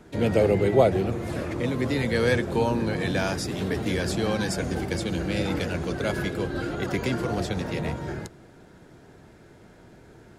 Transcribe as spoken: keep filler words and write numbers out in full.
Agropecuario, ¿no? En lo que tiene que ver con las investigaciones, certificaciones médicas, narcotráfico, este, ¿qué informaciones tiene?